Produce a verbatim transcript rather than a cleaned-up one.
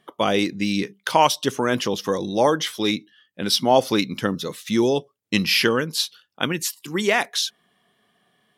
by the cost differentials for a large fleet and a small fleet in terms of fuel, insurance. I mean, it's three X.